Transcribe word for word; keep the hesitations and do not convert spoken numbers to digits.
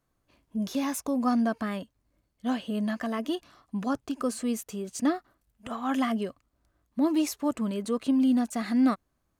ग्यासको गन्ध पाएँ र हेर्नका लागि बत्तीको स्विच थिच्न डर लाग्यो। म विस्फोट हुने जोखिम लिन चाहन्नँ।